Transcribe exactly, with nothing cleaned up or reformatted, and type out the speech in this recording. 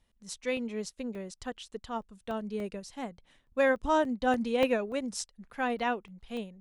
The stranger's fingers touched the top of Don Diego's head, whereupon Don Diego winced and cried out in pain.